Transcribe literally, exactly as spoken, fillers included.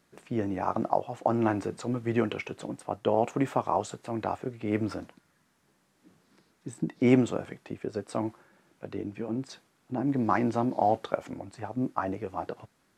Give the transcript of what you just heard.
seit vielen Jahren auch auf Online-Sitzungen mit Videounterstützung, und zwar dort, wo die Voraussetzungen dafür gegeben sind. Sie sind ebenso effektiv wie Sitzungen, bei denen wir uns an einem gemeinsamen Ort treffen, und sie haben einige weitere